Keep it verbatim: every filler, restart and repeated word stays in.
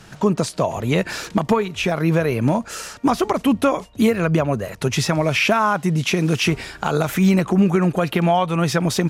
racconta storie, ma poi ci arriveremo. Ma soprattutto ieri l'abbiamo detto, ci siamo lasciati dicendoci alla fine comunque in un qualche modo noi siamo sempre